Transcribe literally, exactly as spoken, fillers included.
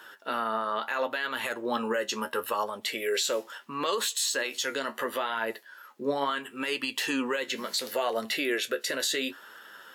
Uh, Alabama had one regiment of volunteers. So most states are going to provide one, maybe two regiments of volunteers, but Tennessee